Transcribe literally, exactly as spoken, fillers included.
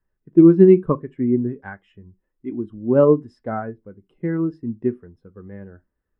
If there was any coquetry in the action, it was well disguised by the careless indifference of her manner.